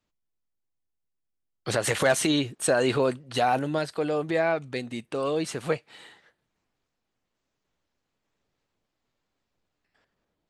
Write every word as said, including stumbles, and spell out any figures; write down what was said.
O sea, se fue así, o sea, dijo, ya nomás Colombia, vendí todo y se fue.